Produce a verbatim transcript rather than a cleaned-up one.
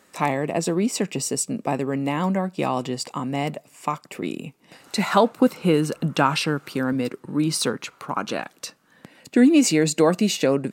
hired as a research assistant by the renowned archaeologist Ahmed Fakhri to help with his Dashur Pyramid research project. During these years, Dorothy showed